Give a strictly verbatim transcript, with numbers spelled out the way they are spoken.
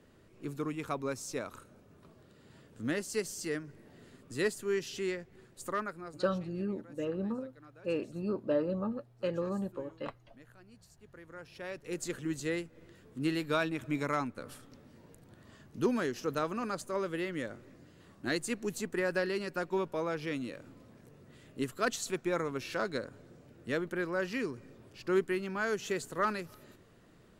и в других областях. Вместе с тем, действующие в странах назначения механически превращают этих людей в нелегальных мигрантов. Думаю, что давно настало время найти пути преодоления такого положения. И в качестве первого шага я бы предложил, чтобы принимающие страны